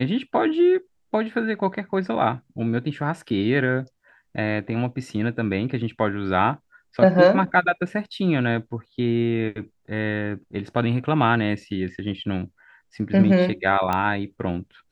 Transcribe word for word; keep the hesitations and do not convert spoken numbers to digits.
A gente pode, pode fazer qualquer coisa lá. O meu tem churrasqueira, é, tem uma piscina também que a gente pode usar. Só que tem que Aham. marcar a data certinha, né? Porque é, eles podem reclamar, né? Se, se a gente não simplesmente Uhum. chegar lá e pronto.